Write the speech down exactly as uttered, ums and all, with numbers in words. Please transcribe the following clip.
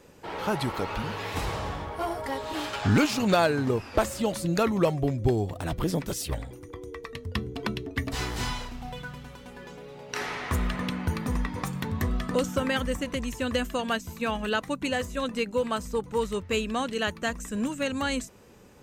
Radio Kapi. Le journal Patience Ngaloula Mbombo à la présentation. Au sommaire de cette édition d'information, la population de Goma s'oppose au paiement de la taxe nouvellement instaurée